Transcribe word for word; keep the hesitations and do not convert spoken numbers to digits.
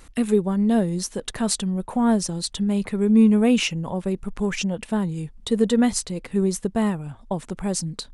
Everyone knows that custom requires us to make a remuneration of a proportionate value to the domestic who is the bearer of the present.